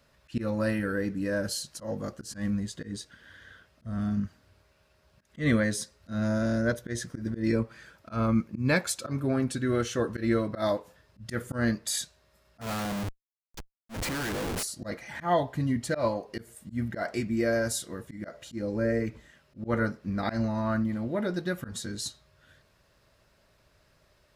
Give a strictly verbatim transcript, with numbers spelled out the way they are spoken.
P L A or A B S. It's all about the same these days. Um, anyways, uh, that's basically the video. Um, next, I'm going to do a short video about different um, materials. Like, how can you tell if you've got A B S or if you got P L A? What are nylon? You know, what are the differences?